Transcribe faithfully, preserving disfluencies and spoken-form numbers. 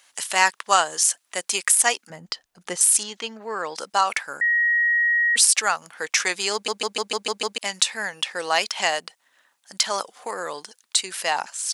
The fact was that the excitement of the seething world about her strung her trivial and turned her light head until it whirled too fast.